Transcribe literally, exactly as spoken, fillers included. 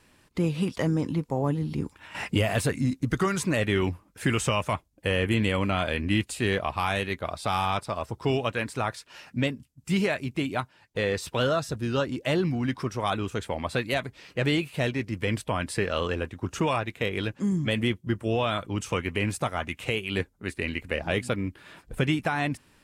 det helt almindelige borgerlige liv? Ja, altså i, i begyndelsen er det jo filosofer. Uh, vi nævner uh, Nietzsche og Heidegger og Sartre og Foucault og den slags. Men de her idéer uh, spreder sig videre i alle mulige kulturelle udtryksformer. Så jeg, jeg vil ikke kalde det de venstreorienterede eller de kulturradikale, mm. men vi, vi bruger udtrykket venstreradikale, hvis det endelig kan være. Ikke? Sådan, fordi der er en